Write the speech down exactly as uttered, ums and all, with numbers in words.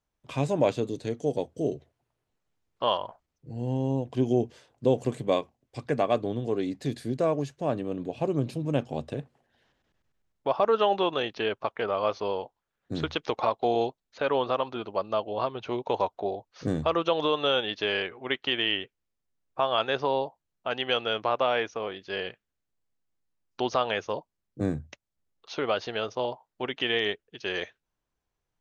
가서 마셔도 될 것 같고. 어. 어, 그리고 너 그렇게 막 밖에 나가 노는 거를 이틀 둘 다 하고 싶어? 아니면 뭐 하루면 충분할 것 같아? 뭐 하루 정도는 이제 밖에 나가서 응, 술집도 가고 새로운 사람들도 만나고 하면 좋을 것 같고 응, 하루 정도는 이제 우리끼리 방 안에서 아니면은 바다에서 이제 노상에서 응. 술 마시면서 우리끼리 이제